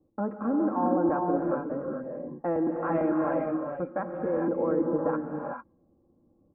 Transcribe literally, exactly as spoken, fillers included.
like I'm an all or nothing person, and I am like perfection or disaster.